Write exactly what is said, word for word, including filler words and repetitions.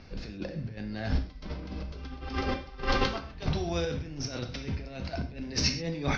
بأن مكة بنزرت ذكرى بالنسيان